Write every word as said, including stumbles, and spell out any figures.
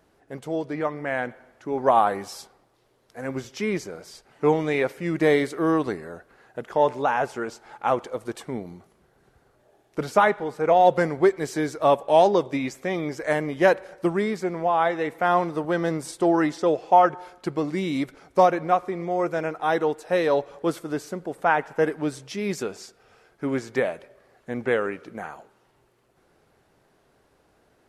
and told the young man to arise. And it was Jesus who only a few days earlier had called Lazarus out of the tomb. The disciples had all been witnesses of all of these things, and yet the reason why they found the women's story so hard to believe, thought it nothing more than an idle tale, was for the simple fact that it was Jesus who was dead and buried now.